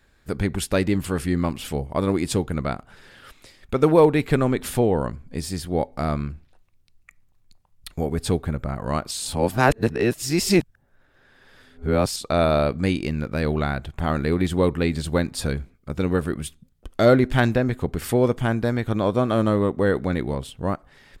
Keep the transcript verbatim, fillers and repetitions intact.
that people stayed in for a few months for. I don't know what you're talking about. But the World Economic Forum is, is what um what we're talking about, right? So that this is who else uh, meeting that they all had. Apparently, all these world leaders went to. I don't know whether it was early pandemic or before the pandemic. I don't know where it when it was, right?